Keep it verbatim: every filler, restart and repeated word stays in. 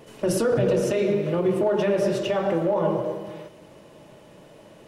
The serpent is Satan. You know, before Genesis chapter one,